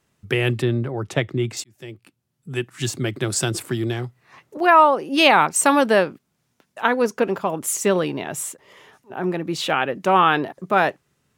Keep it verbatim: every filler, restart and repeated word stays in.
abandoned or techniques you think that just make no sense for you now? Well, yeah, some of the, I was going to call it silliness. I'm going to be shot at dawn, but